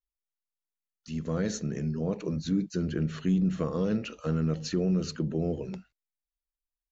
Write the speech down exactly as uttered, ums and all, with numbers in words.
Die Weißen in Nord und Süd sind in Frieden vereint, eine Nation ist geboren.